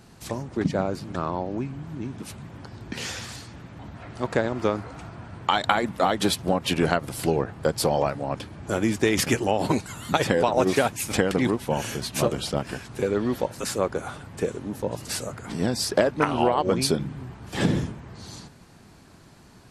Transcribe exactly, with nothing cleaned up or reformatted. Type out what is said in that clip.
Funk with jazz. No, we need the funk. Okay, I'm done. I, I I just want you to have the floor. That's all I want. Now, these days get long. I tear apologize. The roof, tear the roof off this mother sucker. Tear the roof off the sucker. Tear the roof off the sucker. Yes, Edmund Ow. Robinson.